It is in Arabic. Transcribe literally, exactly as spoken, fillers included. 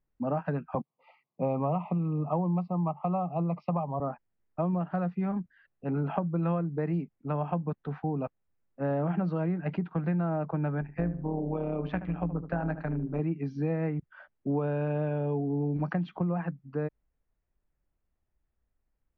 مراحل الحكم. آه، مراحل أول مثلا مرحلة قال لك سبع مراحل. أول مرحلة فيهم الحب اللي هو البريء، اللي هو حب الطفولة. آه، واحنا صغيرين اكيد كلنا كنا بنحب، و- وشكل الحب بتاعنا كان بريء ازاي، و... وما كانش كل واحد